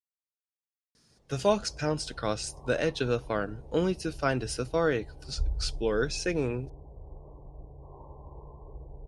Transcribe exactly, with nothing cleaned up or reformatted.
The fox pounced across the edge of the farm, only to find a safari explorer singing.